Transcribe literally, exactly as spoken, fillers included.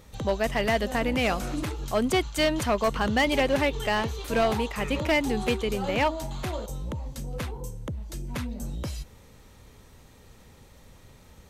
뭐가 달라도 다르네요. 언제쯤 저거 반반이라도 할까 부러움이 가득한 눈빛들인데요.